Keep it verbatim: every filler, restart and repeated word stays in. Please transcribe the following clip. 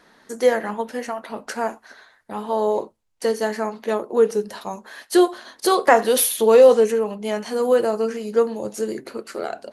字店，然后配上烤串，然后再加上标味增汤，就就感觉所有的这种店，它的味道都是一个模子里刻出来的。